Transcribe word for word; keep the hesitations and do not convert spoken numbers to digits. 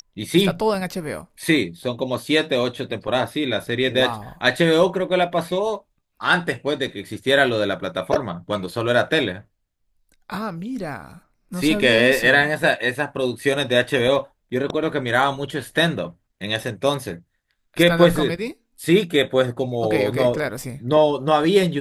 Y Está sí, todo en H B O. sí, son como siete, ocho temporadas. Sí, la serie de H- Wow. HBO creo que la pasó antes, pues, de que existiera lo de la plataforma, cuando solo era tele. Ah, mira. No Sí, que sabía e- eran eso. esa- esas producciones de H B O. Yo recuerdo que miraba mucho stand-up en ese entonces. Que ¿Stand-up pues, eh, comedy? sí, que pues Ok, como ok, no, claro, sí. no, no había en